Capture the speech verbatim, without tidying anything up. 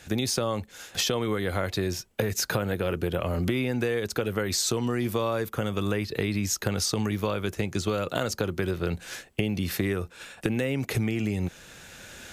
The new song, Show Me Where Your Heart Is, it's kind of got a bit of R and B in there. It's got a very summery vibe, kind of a late eighties kind of summery vibe, I think, as well. And it's got a bit of an indie feel. The name Chameleon,